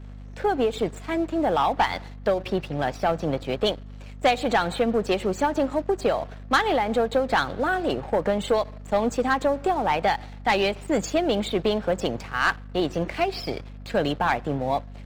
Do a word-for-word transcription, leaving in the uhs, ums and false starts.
特别是餐厅的老板都批评了宵禁的决定。在市长宣布结束宵禁后不久，马里兰州州长拉里·霍根说，从其他州调来的大约四千名士兵和警察也已经开始撤离巴尔的摩。